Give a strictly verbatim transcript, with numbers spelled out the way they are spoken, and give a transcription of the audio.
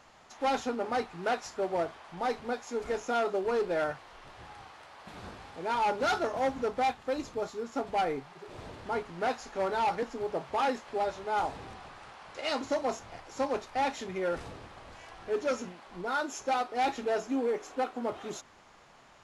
Splash on the Mike Mexico, but Mike Mexico gets out of the way there. And now another over-the-back face splash. This time by Mike Mexico. Now hits him with a body splash. Now, damn, so much, so much action here. It's just non-stop action as you would expect from a Crusader.